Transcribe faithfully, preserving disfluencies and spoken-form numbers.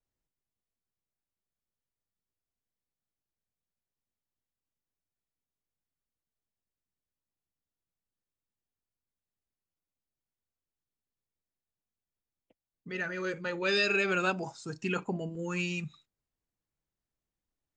Mira, Maywe- Mayweather es verdad, pues su estilo es como muy,